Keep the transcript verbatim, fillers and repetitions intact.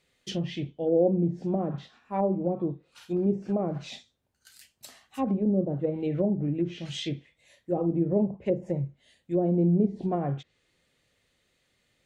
relationship or mismatch, how you want to mismatch. How do you know that you are in a wrong relationship? You are with the wrong person. You are in a mismatch.